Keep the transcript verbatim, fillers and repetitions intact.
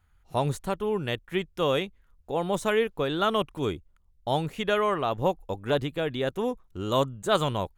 সংস্থাটোৰ নেতৃত্বই কৰ্মচাৰীৰ কল্যাণতকৈ অংশীদাৰৰ লাভক অগ্ৰাধিকাৰ দিয়াটো লজ্জাজনক